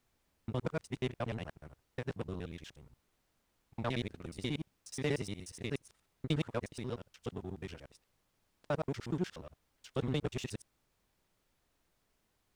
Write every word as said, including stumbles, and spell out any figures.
Много теперь понятно. Это было лишним. Моих друзей, связей и средств не хватило, чтобы убежать. А уж вышло, что мне почти